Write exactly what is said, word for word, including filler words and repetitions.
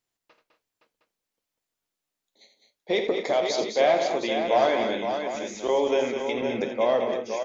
Paper cups are bad for the environment if you throw them in the garbage.